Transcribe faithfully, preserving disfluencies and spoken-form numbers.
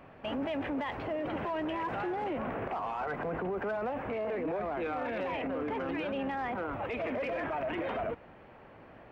Then from about two to four in the afternoon. Oh, I reckon we could work around that. Yeah, yeah. yeah. yeah. Okay, that's really nice.